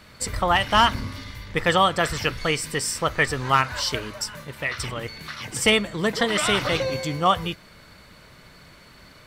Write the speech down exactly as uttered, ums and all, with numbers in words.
to collect that, because all it does is replace the slippers and lampshade, effectively. Same, literally the same thing, you do not need